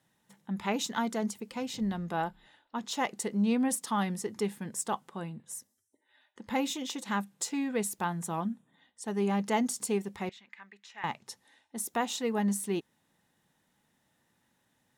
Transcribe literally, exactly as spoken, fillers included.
and patient identification number are checked at numerous times at different stop points. The patient should have two wristbands on, so the identity of the patient can be checked, especially when asleep.